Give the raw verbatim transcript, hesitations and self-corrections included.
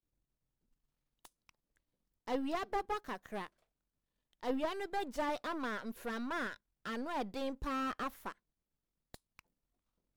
Awia bɛbɔ kakra. Awia no bɛgyae ama mframa ano ɛden paa afa.